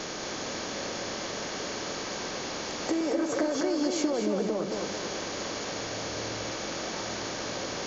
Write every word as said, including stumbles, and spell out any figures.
Ты расскажи еще анекдот.